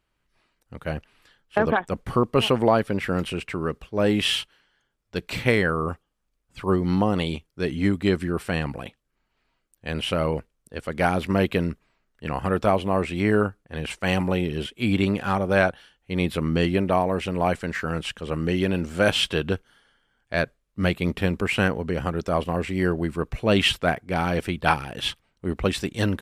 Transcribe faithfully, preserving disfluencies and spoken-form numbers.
Okay? So okay. The, the purpose of life insurance is to replace the care through money that you give your family. And so if a guy's making, you know, one hundred thousand dollars a year and his family is eating out of that, he needs a million dollars in life insurance, because a million invested at making ten percent will be one hundred thousand dollars a year. We've replaced that guy if he dies. We replace the income